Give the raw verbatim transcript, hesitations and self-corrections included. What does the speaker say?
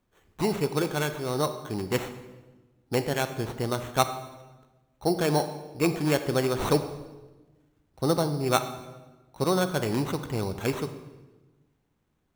人生これから苦悩の国です。メンタルアップしてますか？今回も元気にやってまいりましょう。この番組はコロナ禍で飲食店を退職